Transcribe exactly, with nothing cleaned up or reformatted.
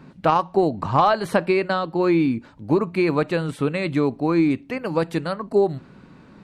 تاکو گھال سکے نہ کوئی، گر کے وچن سنے جو کوئی، تن وچنن کو